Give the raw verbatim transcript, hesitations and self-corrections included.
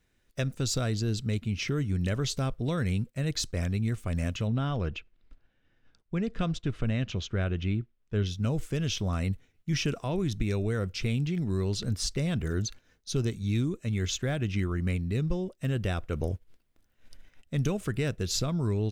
emphasizes making sure you never stop learning and expanding your financial knowledge. When it comes to financial strategy, there's no finish line. You should always be aware of changing rules and standards so that you and your strategy remain nimble and adaptable. And don't forget that some rules